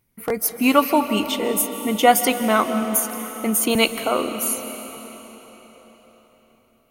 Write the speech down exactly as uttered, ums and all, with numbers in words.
for its beautiful beaches, majestic mountains, and scenic coves.